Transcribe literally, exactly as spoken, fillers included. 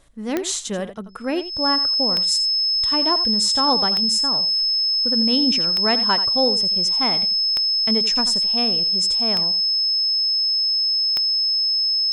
there stood a great black horse, tied up in a stall by himself, with a manger of red-hot coals at his head, and a truss of hay at his tail.